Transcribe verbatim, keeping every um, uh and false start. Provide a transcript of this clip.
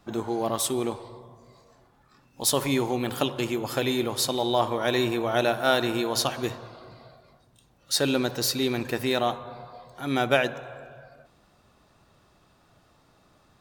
عبده ورسوله وصفيه من خلقه وخليله صلى الله عليه وعلى آله وصحبه وسلم تسليما كثيرا. أما بعد،